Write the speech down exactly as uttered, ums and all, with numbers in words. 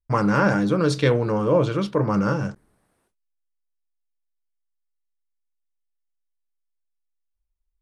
Manada, eso no es que uno o dos, eso es por manada.